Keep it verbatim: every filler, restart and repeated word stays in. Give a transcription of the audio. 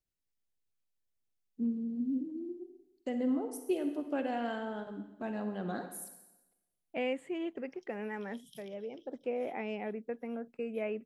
Mm, ¿Tenemos tiempo para, para una más? Eh, sí, yo creo que con una más estaría bien porque eh, ahorita tengo que ya ir